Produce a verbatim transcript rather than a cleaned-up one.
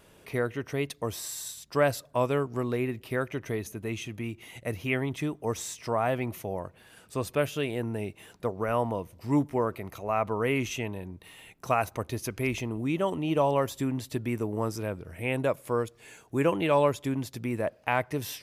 character traits or stress other related character traits that they should be adhering to or striving for. So especially in the, the realm of group work and collaboration and class participation, we don't need all our students to be the ones that have their hand up first. We don't need all our students to be that active